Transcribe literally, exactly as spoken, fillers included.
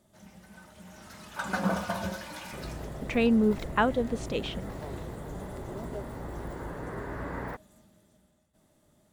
The train moved out of the station.